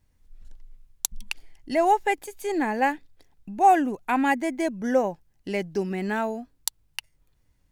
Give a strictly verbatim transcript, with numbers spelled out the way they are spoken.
Le woƒe titina la, bɔlu amadede blɔ le dome na wo.